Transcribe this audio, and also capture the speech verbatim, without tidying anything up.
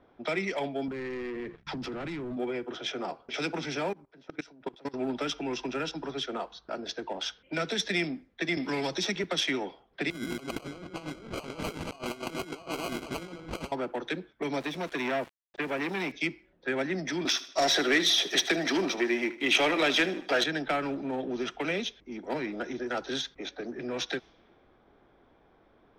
Voluntari a un bomber funcionari o un bomber professional. Això de professional, penso que som tots els voluntaris com els funcionaris són professionals en aquest cos. Nosaltres tenim, tenim la mateixa equipació, tenim... Home, portem el mateix material, treballem en equip, treballem junts, als serveis estem junts, vull dir, i això la gent, la gent encara no, no ho desconeix i, bueno, i, i nosaltres estem, no estem